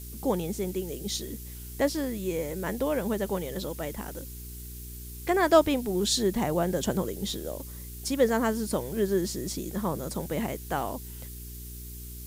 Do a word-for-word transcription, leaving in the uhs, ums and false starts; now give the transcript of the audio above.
过年限定零食，但是也蛮多人会在过年的时候拜它的。甘纳豆并不是台湾的传统零食哦，基本上它是从日治时期，然后呢从北海道